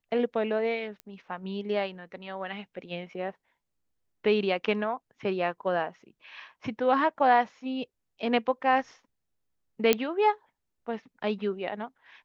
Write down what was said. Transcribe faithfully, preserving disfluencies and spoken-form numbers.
el pueblo de mi familia y no he tenido buenas experiencias, te diría que no, sería Codazzi. Si tú vas a Codazzi en épocas de lluvia, pues hay lluvia, ¿no?